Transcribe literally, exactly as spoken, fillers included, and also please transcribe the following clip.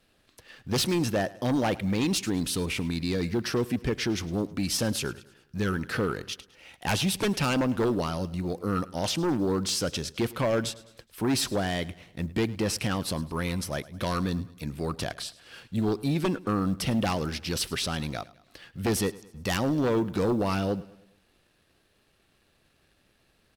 This means that unlike mainstream social media, your trophy pictures won't be censored. They're encouraged. As you spend time on Go Wild, you will earn awesome rewards such as gift cards, free swag, and big discounts on brands like Garmin and Vortex. You will even earn ten dollars just for signing up. Visit download go wild